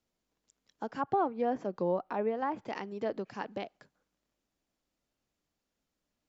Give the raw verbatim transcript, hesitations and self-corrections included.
A couple of years ago I realised that I needed to cut back